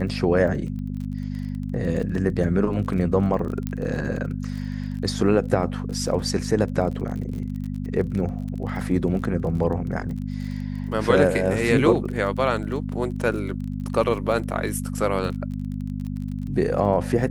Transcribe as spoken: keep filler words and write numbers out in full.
كانش واعي آه، للي بيعمله، ممكن يدمر آه، السلالة بتاعته الس- أو السلسلة بتاعته، يعني ابنه وحفيده ممكن يدمرهم يعني. ما بقولك إيه، هي ففي لوب، برضه هي عبارة عن لوب، وانت اللي بتقرر بقى انت عايز تكسرها ولا لا. ب- اه في